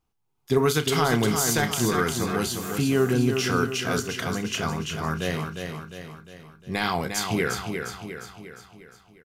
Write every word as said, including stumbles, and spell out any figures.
There was a time when secularism was feared in the church as the coming challenge of our day. Now it's here.